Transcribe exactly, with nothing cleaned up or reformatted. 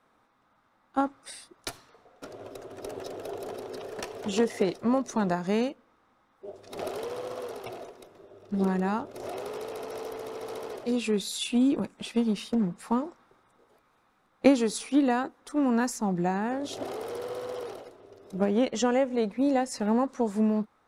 Hop. Je fais mon point d'arrêt. Voilà. Et je suis... Ouais, je vérifie mon point. Et je suis là, tout mon assemblage. Vous voyez, j'enlève l'aiguille là, c'est vraiment pour vous montrer